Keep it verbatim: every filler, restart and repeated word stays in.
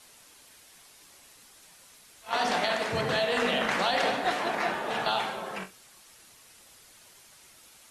I have to put that in there, right?